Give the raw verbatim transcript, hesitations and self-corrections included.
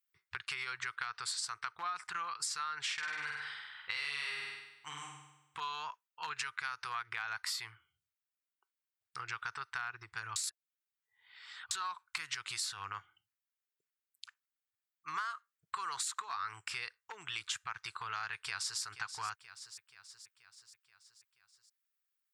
perché io ho giocato a sessantaquattro, Sunshine e un po' ho giocato a Galaxy. Ho giocato tardi, però so che giochi sono. Ma conosco anche un glitch particolare che ha sessantaquattro.